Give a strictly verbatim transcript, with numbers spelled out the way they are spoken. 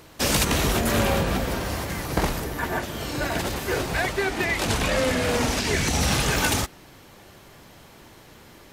Activity!